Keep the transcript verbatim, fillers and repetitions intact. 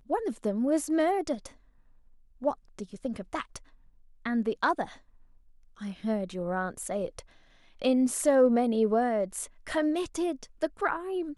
One of them was murdered. What do you think of that? And the other? I heard your aunt say it, in so many words, committed the crime.